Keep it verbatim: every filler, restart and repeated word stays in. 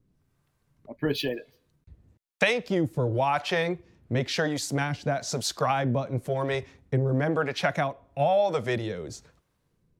I appreciate it. Thank you for watching. Make sure you smash that subscribe button for me. And remember to check out all the videos